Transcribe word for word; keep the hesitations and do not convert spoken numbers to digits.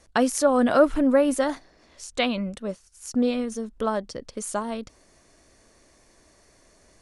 I saw an open razor, stained with smears of blood at his side.